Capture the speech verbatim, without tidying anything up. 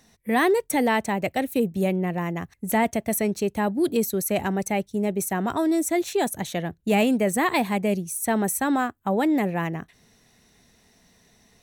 Ranar Talata da karfe biyar na rana za ta kasance ta buɗe sosai a mataki na bisa ma'aunin Celsius ashirin, yayin da za a yi hadari sama-sama a wannan rana.